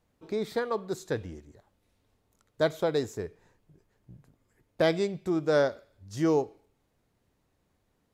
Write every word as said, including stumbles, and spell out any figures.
location of the study area. That is what I said, tagging to the geo